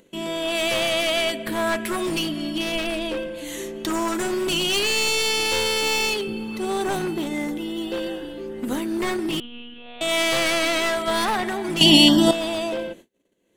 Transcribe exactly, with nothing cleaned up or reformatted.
காற்றும் நீயே தோடும் நீ துரும்பில் நீ வண்ணம் நீயே வானும் நீயே